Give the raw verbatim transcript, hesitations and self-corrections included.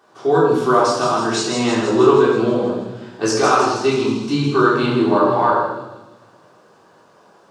Important for us to understand a little bit more as God is digging deeper into our heart.